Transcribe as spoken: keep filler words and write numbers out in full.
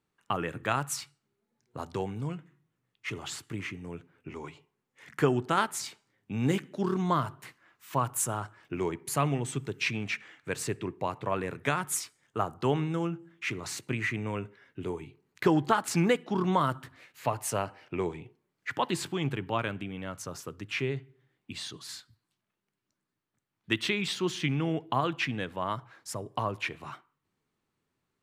Alergați la Domnul și la sprijinul Lui. Căutați necurmat fața Lui. Psalmul o sută cinci, versetul patru. Alergați la Domnul și la sprijinul Lui. Căutați necurmat fața Lui. Și poate spui întrebarea în dimineața asta, de ce Iisus? De ce Iisus și nu altcineva sau altceva?